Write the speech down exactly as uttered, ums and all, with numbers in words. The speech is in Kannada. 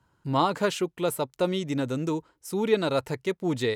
ಮಾಘ ಶುಕ್ಲ ಸಪ್ತಮೀ ದಿನದಂದು ಸೂರ್ಯನ ರಥಕ್ಕೆ ಪೂಜೆ.